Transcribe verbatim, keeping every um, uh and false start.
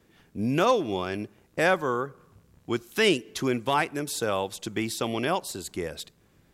No one ever would think to invite themselves to be someone else's guest.